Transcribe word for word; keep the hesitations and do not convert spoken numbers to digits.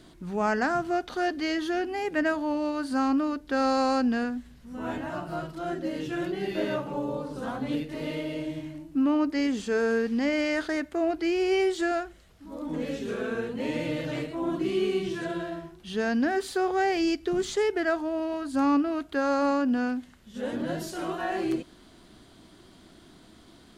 Voilà votre déjeuner, belle rose, en automne. Voilà votre déjeuner, belle rose, en été. Mon déjeuner, répondis-je. Mon déjeuner, répondis-je. Je ne saurais y toucher, belle rose, en automne. Je ne saurais y